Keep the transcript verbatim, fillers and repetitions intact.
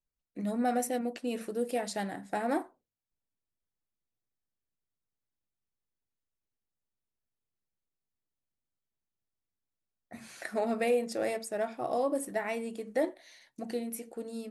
ان هما مثلا ممكن يرفضوكي عشانها، فاهمة؟ هو باين شوية بصراحة، اه بس ده عادي جدا. ممكن انتي تكوني